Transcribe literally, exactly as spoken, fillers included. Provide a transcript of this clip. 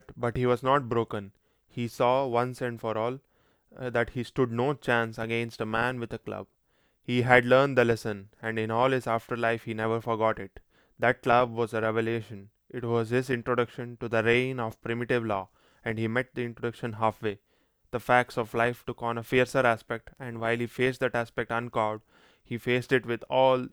but he was not broken. He saw once and for all uh, that he stood no chance against a man with a club. He had learned the lesson, and in all his afterlife he never forgot it. That club was a revelation. It was his introduction to the reign of primitive law, and he met the introduction halfway. The facts of life took on a fiercer aspect, and while he faced that aspect uncowed, he faced it with all